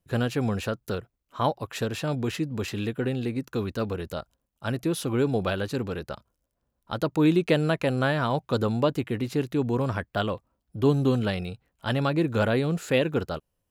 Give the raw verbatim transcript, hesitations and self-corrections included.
अमेरिकनाचे म्हणशात तर, हांव अक्षरशां बशींत बशिल्लेकडेन लेगीत कविता बरयतां, आनी त्यो सगळ्यो मोबायलाचेर बरयतां. आतां पयलीं केन्ना केन्नाय हांव कदंबा तिकेटीचेर त्यो बरोवन हाडटालों, दोन दोन लायनी, आनी मागीर घरा येवन फॅर करतालों.